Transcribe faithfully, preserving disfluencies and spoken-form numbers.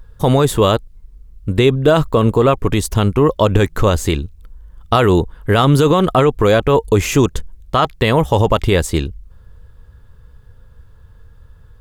সময়ছোৱাত দেৱদাস কণকলা প্ৰতিষ্ঠানটোৰ অধ্যক্ষ আছিল, আৰু ৰামজগন আৰু প্ৰয়াত অচ্যুথ তাত তেওঁৰ সহপাঠী আছিল।